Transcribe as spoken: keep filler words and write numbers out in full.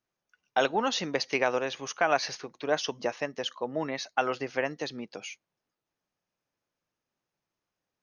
Algunos investigadores buscan las estructuras subyacentes comunes a los diferentes mitos.